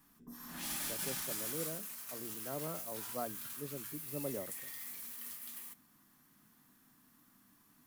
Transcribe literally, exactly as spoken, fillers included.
D'aquesta manera eliminava els balls més antics de Mallorca.